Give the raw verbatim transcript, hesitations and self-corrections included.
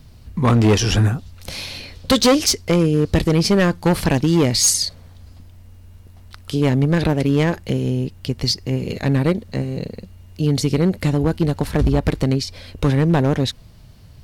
Bon dia, Susana. Tots ells eh, perteneixen a cofradies que a mi m'agradaria eh, que des, eh, anaren eh, i ens digueren cada una a quina cofradia perteneix, posar en valor les